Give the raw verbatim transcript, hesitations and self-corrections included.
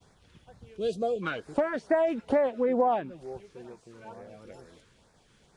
Where's Motormouth? First aid kit we want.